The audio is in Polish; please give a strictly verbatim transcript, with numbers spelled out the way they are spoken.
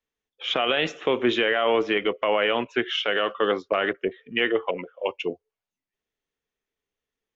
"Szaleństwo wyzierało z jego pałających, szeroko rozwartych, nieruchomych oczu."